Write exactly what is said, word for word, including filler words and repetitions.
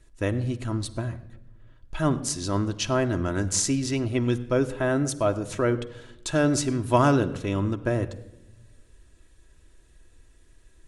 Then he comes back, pounces on the Chinaman, and seizing him with both hands by the throat, turns him violently on the bed.